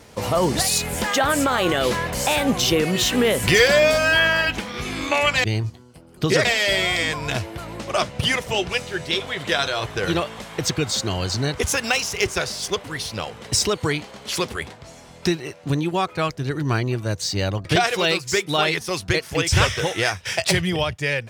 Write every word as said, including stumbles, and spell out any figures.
Hosts John Mino and Jim Schmidt. Good morning. Those and are... what a beautiful winter day we've got out there. You know, it's a good snow, isn't it? It's a nice, it's a slippery snow. Slippery. Slippery. Did it, when you walked out, did it remind you of that Seattle? Big kind flakes. Of those big like, flakes. It's those big it, flakes out there. Yeah. Jim, you walked in.